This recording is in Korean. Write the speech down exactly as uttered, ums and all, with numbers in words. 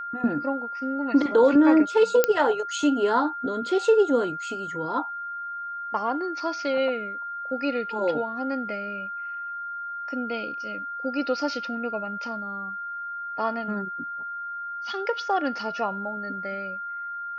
응. 그런 거 근데 궁금했어. 생각이 너는 어떤지. 채식이야, 육식이야? 넌 채식이 좋아, 육식이 좋아? 나는 사실 고기를 좀 어, 좋아하는데, 근데 이제 고기도 사실 종류가 많잖아. 나는 응. 삼겹살은 자주 안 먹는데,